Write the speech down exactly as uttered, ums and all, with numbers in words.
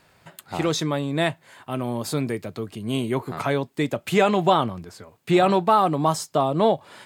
広島にね、あの、住んでいた時によく通っていたピアノバーなんですよ。ピアノバーのマスターの